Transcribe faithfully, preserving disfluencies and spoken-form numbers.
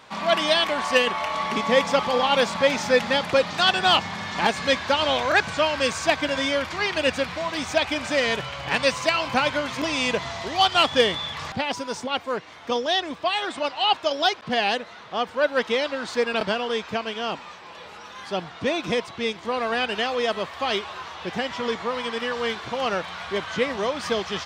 Freddie Andersen, he takes up a lot of space in net, but not enough, as McDonald rips home his second of the year, three minutes and forty seconds in, and the Sound Tigers lead one nothing. Pass in the slot for Gallant, who fires one off the leg pad of Frederik Andersen, and a penalty coming up. Some big hits being thrown around, and now we have a fight potentially brewing in the near wing corner. We have Jay Rosehill just